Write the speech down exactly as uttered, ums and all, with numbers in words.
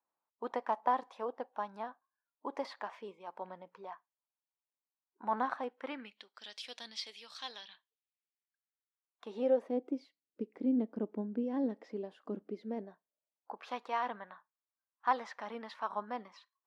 Ούτε κατάρτια, ούτε πανιά, ούτε σκαφίδι απόμενε πια. Μονάχα η πρίμη του κρατιότανε σε δυο χάλαρα. Και γύρω θέτης πικρή νεκροπομπή άλλα ξύλα σκορπισμένα, κουπιά και άρμενα, άλλες καρίνες φαγωμένες,